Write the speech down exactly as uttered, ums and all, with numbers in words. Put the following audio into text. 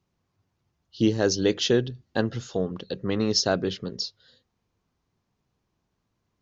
He has lectured and performed at many establishments.